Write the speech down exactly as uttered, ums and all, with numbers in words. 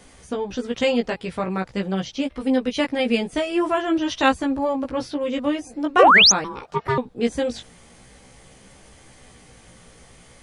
są przyzwyczajeni do takiej formy aktywności. Powinno być jak najwięcej i uważam, że z czasem było po prostu ludzie, bo jest no bardzo fajnie. Jestem